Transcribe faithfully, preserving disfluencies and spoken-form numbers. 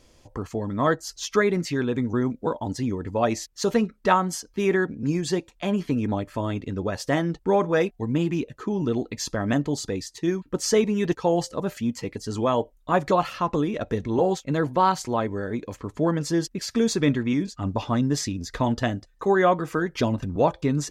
performing arts straight into your living room or onto your device. So think dance, theatre, music, anything you might find in the West End, Broadway, or maybe a cool little experimental space too, but saving you the cost of a few tickets as well. I've got happily a bit lost in their vast library of performances, exclusive interviews, and behind-the-scenes content. Choreographer Jonathan Watkins